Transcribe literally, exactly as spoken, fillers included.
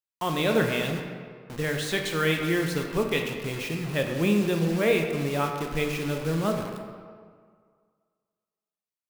On the other hand, their six or eight years of book education had weaned them away from the occupation of their mother.